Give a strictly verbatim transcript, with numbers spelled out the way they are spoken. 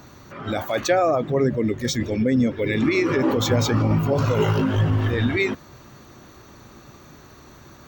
la fachada acorde con lo que es el convenio con el B I D. Esto se hace con fondos del B I D.